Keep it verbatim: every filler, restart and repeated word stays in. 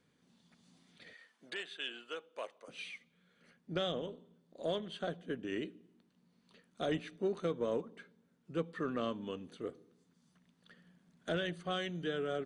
This is the purpose. Now, on Saturday, I spoke about the pranam mantra. And I find there are